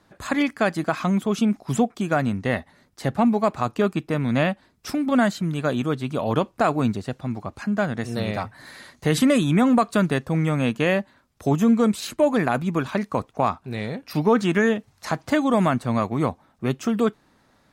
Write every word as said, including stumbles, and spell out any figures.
팔 일까지가 항소심 구속기간인데 재판부가 바뀌었기 때문에 충분한 심리가 이루어지기 어렵다고 이제 재판부가 판단을 했습니다. 네. 대신에 이명박 전 대통령에게 보증금 십억을 납입을 할 것과 네. 주거지를 자택으로만 정하고요. 외출도